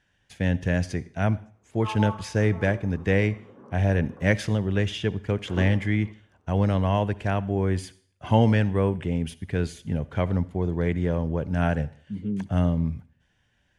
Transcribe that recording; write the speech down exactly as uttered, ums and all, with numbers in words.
It's fantastic. I'm fortunate enough to say back in the day, I had an excellent relationship with Coach Landry. I went on all the Cowboys home and road games because, you know, covering them for the radio and whatnot. And mm-hmm. um,